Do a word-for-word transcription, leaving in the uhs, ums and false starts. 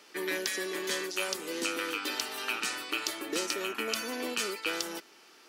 Blessing in Jamaica, blessing kumbuka.